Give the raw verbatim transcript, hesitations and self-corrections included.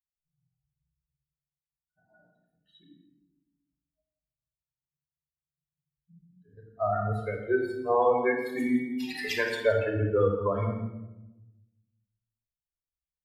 As you can see, there are no scratches. Now let's see, let's continue the drawing.